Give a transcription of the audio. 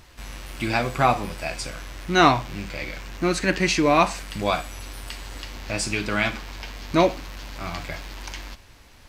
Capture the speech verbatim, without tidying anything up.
Do you have a problem with that, sir? No. Okay, good. You know what's going to piss you off? What? It has to do with the ramp? Nope. Oh, okay.